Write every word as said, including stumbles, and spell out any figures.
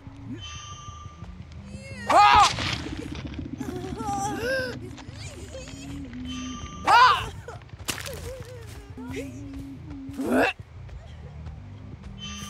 Ah! Ah!